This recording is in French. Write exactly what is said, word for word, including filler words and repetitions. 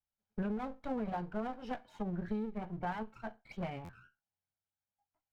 Le menton et la gorge sont gris verdâtre clair.